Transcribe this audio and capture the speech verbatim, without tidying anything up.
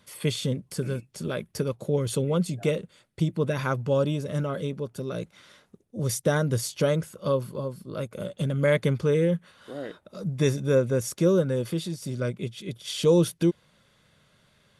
efficient to the to like to the core. So once you get people that have bodies and are able to like withstand the strength of of like a, an American player, right? Uh, the the the skill and the efficiency, like it it shows through.